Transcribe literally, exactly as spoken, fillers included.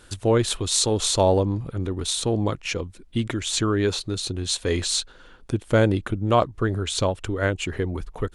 His voice was so solemn, and there was so much of eager seriousness in his face, that Fanny could not bring herself to answer him with quick